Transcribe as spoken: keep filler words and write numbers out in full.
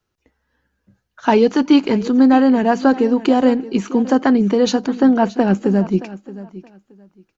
Jaiotzetik entzumenaren arazoak eduki arren, hizkuntzatan interesatu zen gazte-gaztetatik.